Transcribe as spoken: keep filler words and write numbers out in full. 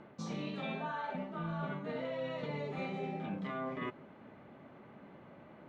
She don't like my man.